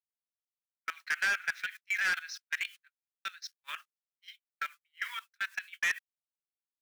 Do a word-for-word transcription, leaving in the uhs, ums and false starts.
El canal reflectirà l'esperit de l'esport i el millor entreteniment.